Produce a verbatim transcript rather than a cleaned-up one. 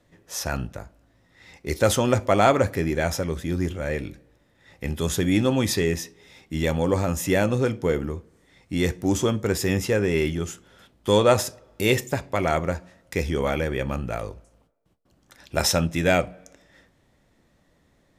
santa. Estas son las palabras que dirás a los hijos de Israel. Entonces vino Moisés y llamó a los ancianos del pueblo y expuso en presencia de ellos todas estas palabras que Jehová le había mandado. La santidad.